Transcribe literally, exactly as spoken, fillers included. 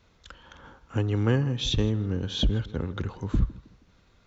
аниме семь смертных грехов